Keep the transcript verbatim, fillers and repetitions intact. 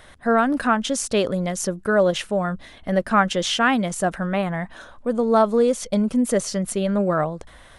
Her unconscious stateliness of girlish form and the conscious shyness of her manner were the loveliest inconsistency in the world.